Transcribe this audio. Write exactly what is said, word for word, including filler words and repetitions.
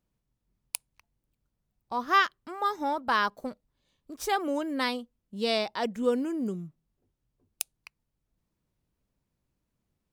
Ɔha mmɔho baako nkyɛmu nnan yɛ aduonu nnum.